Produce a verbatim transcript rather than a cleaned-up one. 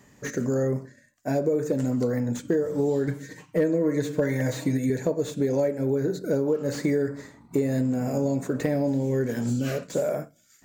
to grow, uh, both in number and in spirit, Lord. And Lord, we just pray and ask you that you would help us to be a light and a witness here in uh, Longford Town, Lord, and that uh,